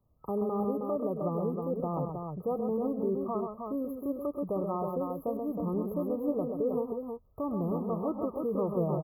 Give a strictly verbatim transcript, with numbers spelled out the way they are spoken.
अलमारी पर लगवाने के बाद जब मैंने देखा कि इसके कुछ दरवाजे सही ढंग से नहीं लगते हैं तो मैं बहुत दुखी हो गया।